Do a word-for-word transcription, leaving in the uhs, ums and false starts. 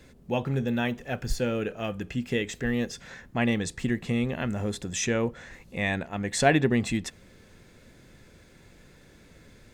Welcome to the ninth episode of the P K Experience. My name is Peter King. I'm the host of the show, and I'm excited to bring to you t-